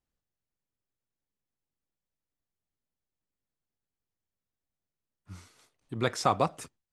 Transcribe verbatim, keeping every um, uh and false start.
I Black Sabbath?